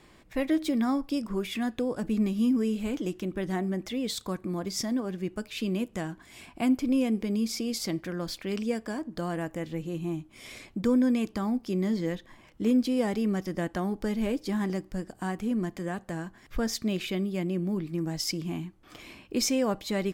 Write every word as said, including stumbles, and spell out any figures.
Federal चुनाव की घोषणा तो अभी नहीं हुई है, लेकिन प्रधानमंत्री स्कॉट मॉरिसन और विपक्षी नेता एंथनी अल्बनीज़ी सेंट्रल ऑस्ट्रेलिया का दौरा कर रहे हैं। दोनों नेताओं की नज़र लिंजियारी मतदाताओं पर है, जहां लगभग आधे मतदाता फर्स्ट नेशन यानी मूल निवासी हैं। इसे औपचारिक